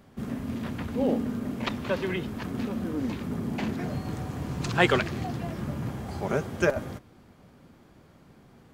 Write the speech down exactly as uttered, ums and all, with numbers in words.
おう、久しぶり。久しぶり。はい、これ。これって。